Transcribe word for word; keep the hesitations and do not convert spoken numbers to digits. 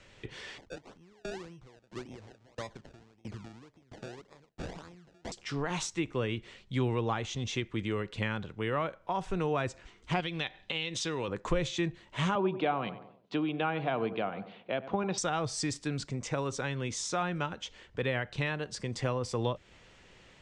drastically your relationship with your accountant. We're often always having that answer or the question, how are we going? Do we know how we're going? Our point of sale systems can tell us only so much, but our accountants can tell us a lot.